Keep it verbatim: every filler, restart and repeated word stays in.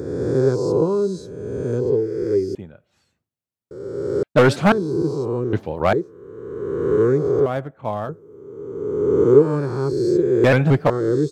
There's times wonderful, right? Drive a car, get into the car,